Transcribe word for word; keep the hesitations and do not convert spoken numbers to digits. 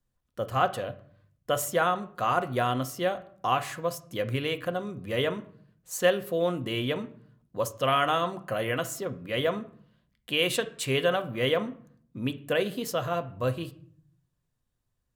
तथा च तस्यां कार्यानस्य आश्वस्त्यभिलेखनं व्ययं सेल्फोन् देयं वस्त्राणां क्रयणस्य व्ययं केशच्छेदनव्ययं मित्रैः सह बहिः